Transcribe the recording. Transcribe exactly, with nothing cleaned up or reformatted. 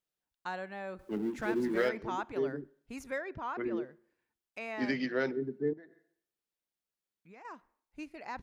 I don't know. He, Trump's very popular. He's very popular. And you think he'd run independent? Yeah, he could absolutely.